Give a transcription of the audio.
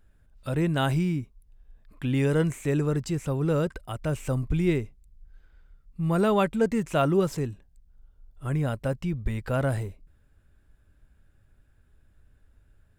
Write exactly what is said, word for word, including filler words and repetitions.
अरे नाही! क्लिअरन्स सेलवरची सवलत आता संपलीये. मला वाटलं ती चालू असेल आणि आता ती बेकार आहे.